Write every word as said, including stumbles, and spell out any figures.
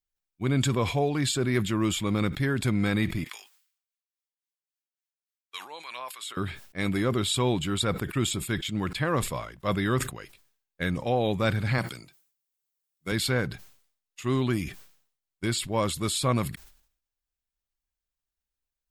went into the holy city of Jerusalem and appeared to many people. The Roman officer and the other soldiers at the crucifixion were terrified by the earthquake and all that had happened. They said, "Truly, this was the Son of God."